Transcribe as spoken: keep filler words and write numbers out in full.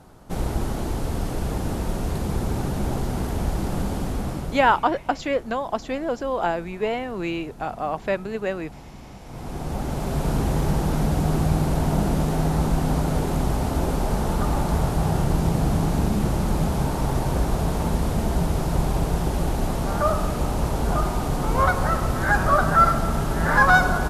Yeah, Au- Australia, no, Australia also. Uh, we went. We uh, our family went with.